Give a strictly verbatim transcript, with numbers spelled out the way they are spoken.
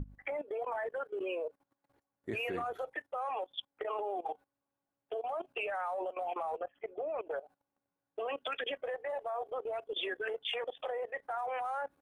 render mais as linhas. Perfeito. E nós optamos pelo, por manter a aula normal na segunda, no intuito de preservar os duzentos dias letivos para evitar uma